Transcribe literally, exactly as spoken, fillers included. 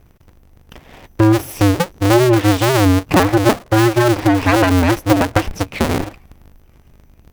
Ainsi, l'énergie Unicard parviendra à la masse de la particule.